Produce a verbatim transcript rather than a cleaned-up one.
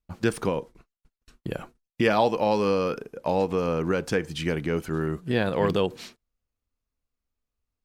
difficult. Yeah. Yeah. All the, all the, all the red tape that you got to go through. Yeah. Or they'll,